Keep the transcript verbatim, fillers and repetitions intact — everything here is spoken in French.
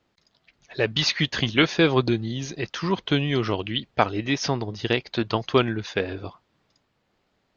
La biscuiterie Lefebvre-Denise est toujours tenue aujourd'hui par les descendants directs d'Antoine Lefebvre.